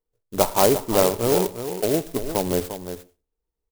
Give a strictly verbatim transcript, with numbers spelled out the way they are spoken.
The highest level also promised